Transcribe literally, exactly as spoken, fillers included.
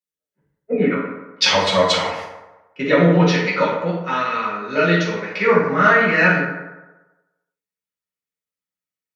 Tonino, ciao ciao ciao. Che diamo voce e corpo alla legione che ormai è arri